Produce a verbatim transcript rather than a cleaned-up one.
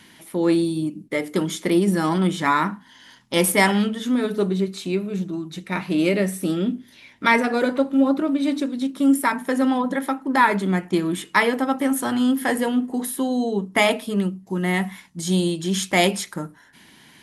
Foi, deve ter uns três anos já. Esse era um dos meus objetivos do, de carreira, assim. Mas agora eu tô com outro objetivo de, quem sabe, fazer uma outra faculdade, Matheus. Aí eu tava pensando em fazer um curso técnico, né, de, de estética.